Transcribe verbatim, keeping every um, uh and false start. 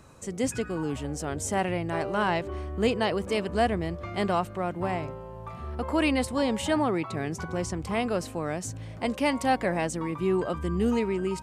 Sadistic allusions on Saturday Night Live, Late Night with David Letterman, and Off-Broadway. Accordionist William Schimmel returns to play some tangos for us, and Ken Tucker has a review of the newly released